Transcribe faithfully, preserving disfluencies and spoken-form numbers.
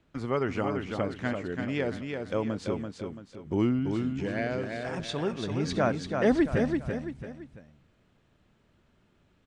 of other genres besides country. I mean, he has, he has elements, he has of, elements of blues, blues jazz. jazz. Absolutely. Absolutely. He's got, he's got everything, everything, everything. everything.